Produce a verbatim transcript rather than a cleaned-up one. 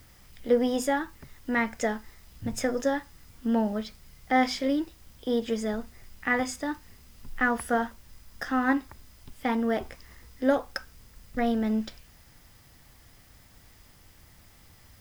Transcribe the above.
Louisa, Magda, Matilda, Maud, Ursuline, Idrisil, Alistair, Alpha, Khan, Fenwick, Locke, Raymond.